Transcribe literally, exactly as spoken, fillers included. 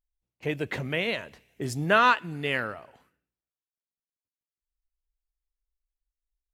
Okay, the command is not narrow.